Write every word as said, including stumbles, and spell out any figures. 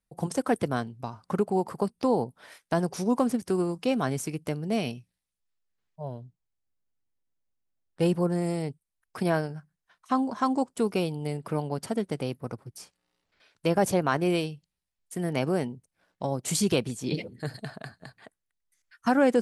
검색할 때만 봐. 그리고 그것도 나는 구글 검색도 꽤 많이 쓰기 때문에, 어, 네이버는 그냥 한, 한국 쪽에 있는 그런 거 찾을 때 네이버를 보지. 내가 제일 많이 쓰는 앱은, 어, 주식 앱이지. 하루에도